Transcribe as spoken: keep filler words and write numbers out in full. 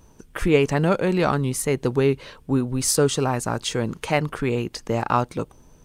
create, I know earlier on you said the way we, we socialize our children can create their outlook.